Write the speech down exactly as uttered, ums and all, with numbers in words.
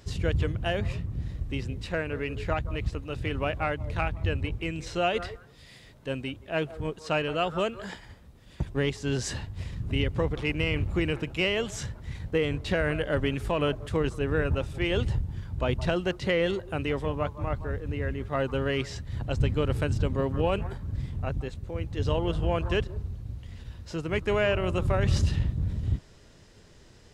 Stretch them out. Decent turnaround track next up in the field by Ardcat, then the inside, then the outside of that one races the appropriately named Queen of the Gales. They in turn are being followed towards the rear of the field by Tell the Tale and the overall back marker in the early part of the race as they go to fence number one. At this point is Always Wanted. So as they make their way out of the first,